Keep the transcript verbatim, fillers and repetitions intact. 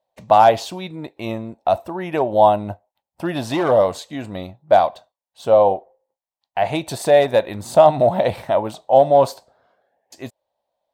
by Sweden in a three to one, three to zero, excuse me, bout. So I hate to say that in some way I was almost, it's